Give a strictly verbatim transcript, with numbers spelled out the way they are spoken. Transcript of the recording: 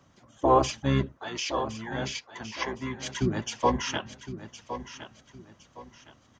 Phosphate isomerase contributes to its function.